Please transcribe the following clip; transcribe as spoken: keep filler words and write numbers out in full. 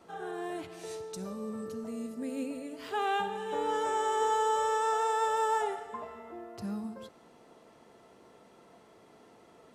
Don't leave me high. Don't.